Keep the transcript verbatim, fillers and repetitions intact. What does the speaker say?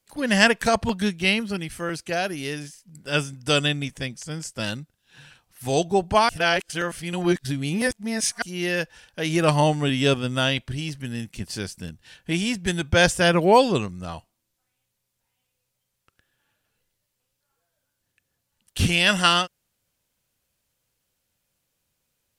Quinn had a couple good games when he first got. He is, hasn't done anything since then. Vogelbach, he hit a homer the other night, but he's been inconsistent. He's been the best out of all of them, though. Canha